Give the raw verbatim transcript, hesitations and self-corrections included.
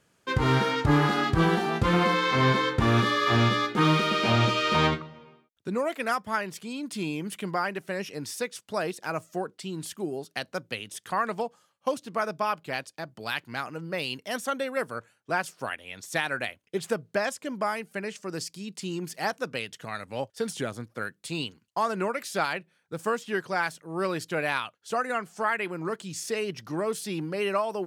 The Nordic and Alpine skiing teams combined to finish in sixth place out of fourteen schools at the Bates Carnival, hosted by the Bobcats at Black Mountain of Maine and Sunday River last Friday and Saturday. It's the best combined finish for the ski teams at the Bates Carnival since two thousand thirteen. On the Nordic side, the first-year class really stood out, starting on Friday when rookie Sage Grossi made it all the